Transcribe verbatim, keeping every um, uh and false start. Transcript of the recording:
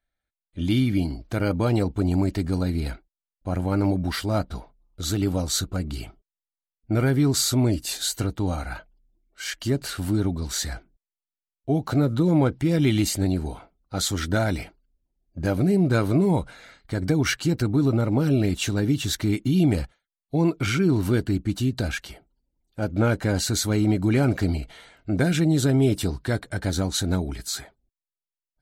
Ливень тарабанил по немытой голове, по рваному бушлату заливал сапоги. Норовил смыть с тротуара. Шкет выругался. Окна дома пялились на него, осуждали. Давным-давно, когда у Шкета было нормальное человеческое имя, он жил в этой пятиэтажке. Однако со своими гулянками даже не заметил, как оказался на улице.